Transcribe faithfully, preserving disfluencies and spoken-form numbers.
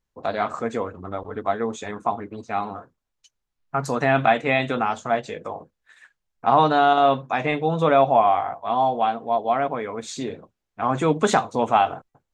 大家喝酒什么的，我就把肉先放回冰箱了。他昨天白天就拿出来解冻，然后呢，白天工作了会儿，然后玩玩玩了会儿游戏，然后就不想做饭了。